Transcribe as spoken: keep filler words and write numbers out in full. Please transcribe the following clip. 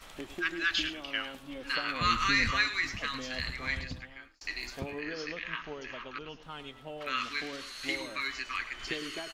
There should that, be that should count. Here no, somewhere. I, I, I always count it anyway, just because it is so what, what we're really is, looking for is like a little tiny hole uh, in the forest floor. So you got